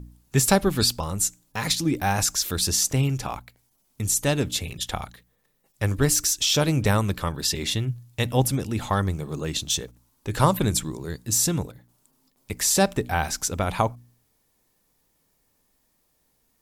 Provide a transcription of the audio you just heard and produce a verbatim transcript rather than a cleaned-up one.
This type of response actually asks for sustained talk instead of change talk, and risks shutting down the conversation and ultimately harming the relationship. The confidence ruler is similar, except it asks about how